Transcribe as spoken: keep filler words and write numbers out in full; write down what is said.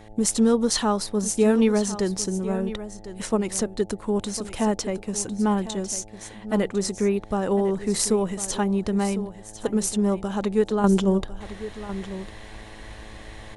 Mister Milbur's house was the only residence in the road, if one accepted the quarters of caretakers and managers, and it was agreed by all who saw his tiny domain that Mister Milbur had a good landlord.